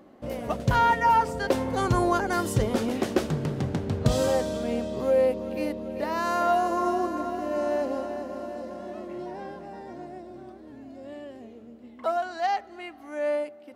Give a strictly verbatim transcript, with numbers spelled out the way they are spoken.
For all those that don't know what I'm saying, let me break it down again. Oh, let me break it